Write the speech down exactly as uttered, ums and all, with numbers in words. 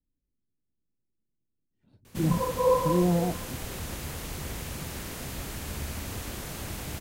いや、これは